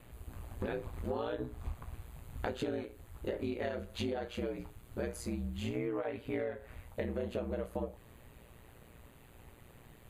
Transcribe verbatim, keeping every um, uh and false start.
And one, actually, yeah, E, F, G actually. Let's see, G right here, and eventually I'm gonna fall.